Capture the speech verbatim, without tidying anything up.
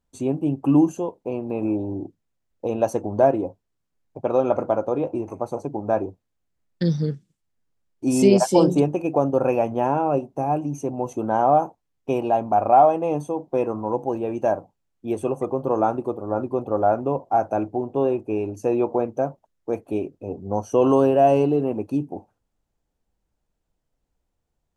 siente incluso en el, en la secundaria, eh, perdón, en la preparatoria y después pasó a secundaria. Ujú. Y Sí, era sí. consciente que cuando regañaba y tal y se emocionaba, que la embarraba en eso, pero no lo podía evitar. Y eso lo fue controlando y controlando y controlando a tal punto de que él se dio cuenta, pues que eh, no solo era él en el equipo.